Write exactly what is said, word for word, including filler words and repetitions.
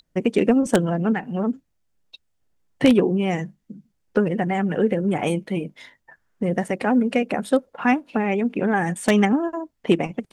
Thì cái chữ cắm sừng là nó nặng lắm. Thí dụ nha, tôi nghĩ là nam nữ đều vậy, thì người ta sẽ có những cái cảm xúc thoáng qua giống kiểu là say nắng á. Thì bạn có